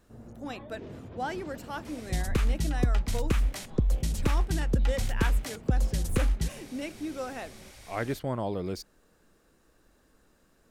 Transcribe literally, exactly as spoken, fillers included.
point, but while you were talking there, Nick and I are both chomping at the bit to ask you a question. So, Nick, you go ahead. I just want all our listeners